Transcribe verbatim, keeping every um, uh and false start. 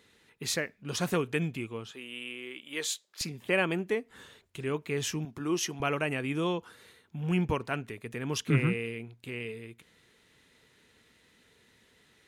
es, los hace auténticos y, y es, sinceramente, creo que es un plus y un valor añadido muy importante que tenemos que... Uh-huh. que,